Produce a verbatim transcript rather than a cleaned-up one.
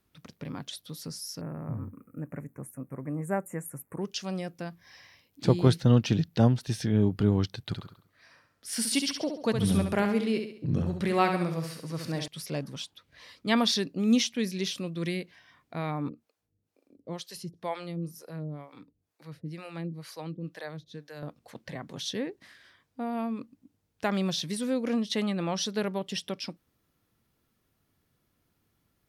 предприемачество, с а, неправителствената организация, с проучванията. Това, и... което сте научили там, сте се го приложите тук? С всичко, което сме правили, да. го прилагаме в, в нещо следващо. Нямаше нищо излишно, дори а, още си спомням а, в един момент в Лондон трябваше да... Какво трябваше? А, там имаше визови ограничения, не можеше да работиш точно